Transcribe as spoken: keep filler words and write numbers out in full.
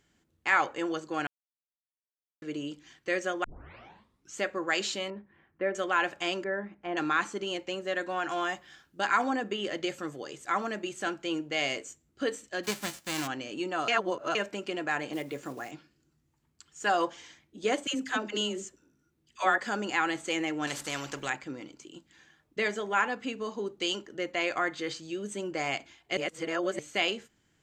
out in what's going on. There's a lot of separation. There's a lot of anger, animosity, and things that are going on. But I want to be a different voice. I want to be something that puts a different spin on it. You know, a way of thinking about it in a different way. So, yes, these companies are coming out and saying they want to stand with the Black community. There's a lot of people who think that they are just using that as it was safe